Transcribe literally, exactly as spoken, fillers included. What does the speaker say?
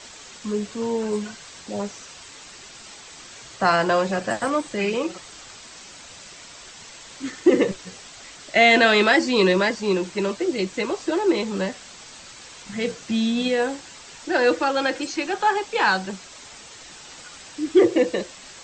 Muito. Nossa. Tá, não, já até anotei. É, não, imagino, imagino, porque não tem jeito, você emociona mesmo, né? Arrepia. Não, eu falando aqui, chega, eu tô arrepiada.